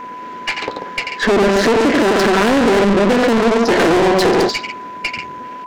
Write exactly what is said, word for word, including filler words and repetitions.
Für das vierte Quartal werden Überverluste erwartet.